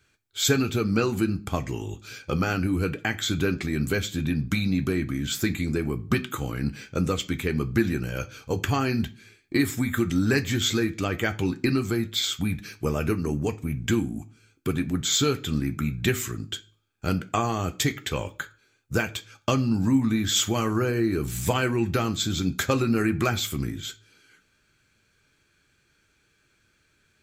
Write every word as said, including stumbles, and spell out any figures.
Senator Melvin Puddle, a man who had accidentally invested in Beanie Babies thinking they were Bitcoin and thus became a billionaire, opined, "If we could legislate like Apple innovates, we'd, well, I don't know what we'd do, but it would certainly be different." And ah, TikTok, that unruly soiree of viral dances and culinary blasphemies.